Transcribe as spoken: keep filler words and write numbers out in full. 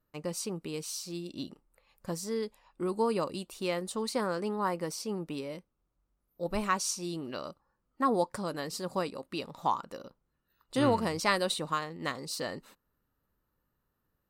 一个性别吸引，可是如果有一天出现了另外一个性别，我被他吸引了，那我可能是会有变化的，就是我可能现在都喜欢男生、嗯、